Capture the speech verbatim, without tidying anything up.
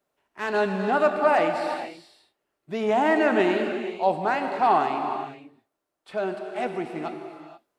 And another place, the enemy of mankind turned everything